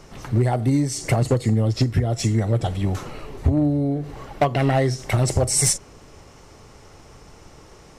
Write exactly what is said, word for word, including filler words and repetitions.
We have these transport unions, G P R T U and what have you, who organize transport systems